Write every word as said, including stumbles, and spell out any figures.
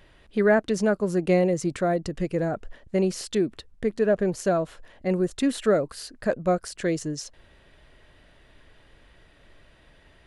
He rapped his knuckles again as he tried to pick it up. Then he stooped, picked it up himself, and with two strokes cut Buck's traces.